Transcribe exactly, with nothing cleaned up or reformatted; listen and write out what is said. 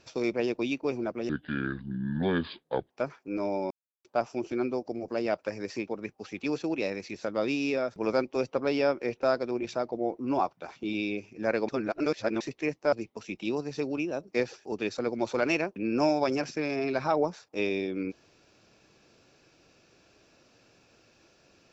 de Playa Coyico es una playa que no es apta, no está funcionando como playa apta, es decir, por dispositivo de seguridad, es decir, salvavidas. Por lo tanto, esta playa está categorizada como no apta. Y la recomendación, no existe estos dispositivos de seguridad, es utilizarlo como solanera, no bañarse en las aguas. Eh,